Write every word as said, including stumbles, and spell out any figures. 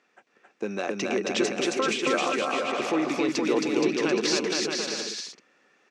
than that, than to that, get to just the first job, job before you begin to build any kind of system.